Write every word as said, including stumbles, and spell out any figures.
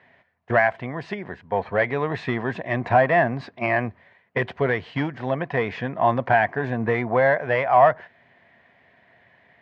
drafting receivers, both regular receivers and tight ends, and it's put a huge limitation on the Packers, and they where they are